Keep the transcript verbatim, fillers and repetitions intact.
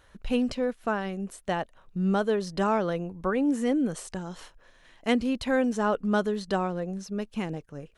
Painter finds that Mother's Darling brings in the stuff, and he turns out Mother's Darlings mechanically.